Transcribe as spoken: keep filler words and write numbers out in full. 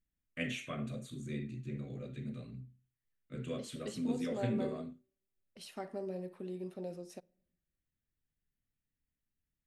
entspannter zu sehen, die Dinge oder Dinge dann äh, dort zu Ich, ich lassen, wo sie muss auch mal mein, hingehören. ich frage mal meine Kollegin von der Sozial